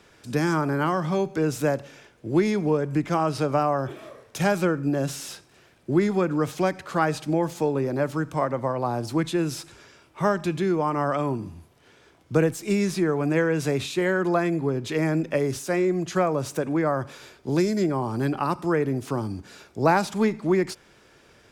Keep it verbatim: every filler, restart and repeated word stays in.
down. And our hope is that we would, because of our tetheredness, we would reflect Christ more fully in every part of our lives, which is hard to do on our own. But it's easier when there is a shared language and a same trellis that we are leaning on and operating from. Last week, we ex-